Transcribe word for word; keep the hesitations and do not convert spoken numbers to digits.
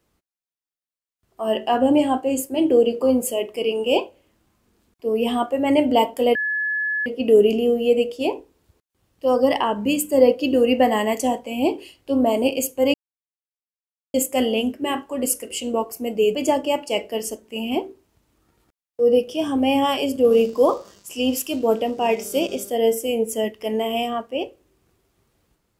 और अब हम यहाँ पे इसमें डोरी को इंसर्ट करेंगे। तो यहाँ पे मैंने ब्लैक कलर की डोरी ली हुई है, देखिए। तो अगर आप भी इस तरह की डोरी बनाना चाहते हैं तो मैंने इस पर एक, इसका लिंक मैं आपको डिस्क्रिप्शन बॉक्स में दे दे जाके आप चेक कर सकते हैं। तो देखिए हमें यहाँ इस डोरी को स्लीव्स के बॉटम पार्ट से इस तरह से इंसर्ट करना है यहाँ पे।